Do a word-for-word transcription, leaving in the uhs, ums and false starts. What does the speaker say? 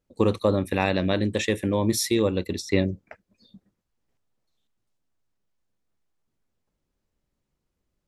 كرة قدم في العالم، هل انت شايف ان هو ميسي ولا كريستيانو؟